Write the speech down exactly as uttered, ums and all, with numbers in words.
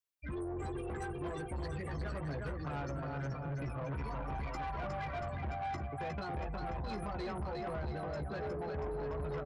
Variant, variant,